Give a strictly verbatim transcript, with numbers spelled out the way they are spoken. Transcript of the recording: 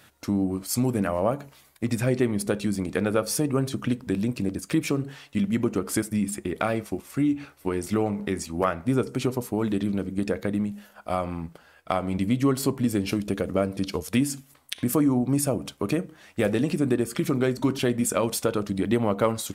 to smoothen our work, it is high time you start using it. And as I've said, once you click the link in the description, you'll be able to access this A I for free for as long as you want. This is a special offer for all the Riv Navigator Academy um, um, individuals, so please ensure you take advantage of this before you miss out, okay? Yeah, the link is in the description, guys. Go try this out, start out with your demo accounts to